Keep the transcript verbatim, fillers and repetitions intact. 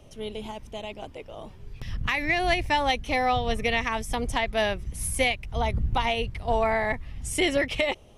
Really happy that I got the goal. I really felt like Carol was going to have some type of sick, like, bike or scissor kick.